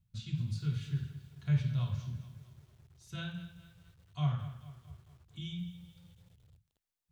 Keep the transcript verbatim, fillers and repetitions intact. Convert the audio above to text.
系统测试开始倒数，三、二、一。